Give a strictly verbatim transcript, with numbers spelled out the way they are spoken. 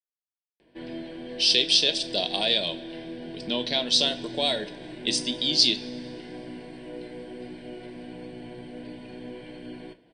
Shapeshift dot i o. With no account or sign up required, it's the easiest